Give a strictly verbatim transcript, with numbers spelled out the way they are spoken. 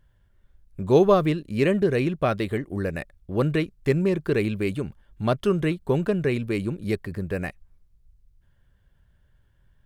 கோவாவில் இரண்டு ரயில் பாதைகள் உள்ளன, ஒன்றை தென்மேற்கு ரயில்வேயும் மற்றொன்றை கொங்கன் ரயில்வேயும் இயக்குகின்றன.